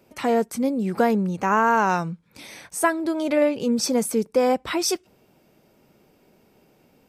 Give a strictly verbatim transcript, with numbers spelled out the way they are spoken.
다이어트는 육아입니다. 쌍둥이를 임신했을 때 팔십